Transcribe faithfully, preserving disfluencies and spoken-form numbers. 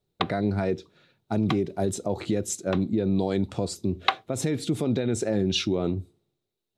Vergangenheit angeht, als auch jetzt ähm, ihren neuen Posten. Was hältst du von Dennis Allen, Schuhan?